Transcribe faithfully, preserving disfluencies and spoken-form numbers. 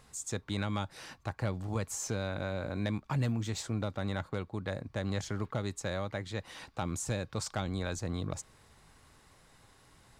s cepínama, tak vůbec ne, a nemůžeš sundat ani na chvilku de, téměř rukavice, jo, takže tam se to skalní lezení vlastně